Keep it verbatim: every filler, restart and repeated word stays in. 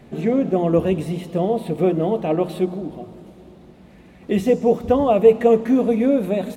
Dieu dans leur existence venant à leur secours. Et c'est pourtant avec un curieux verset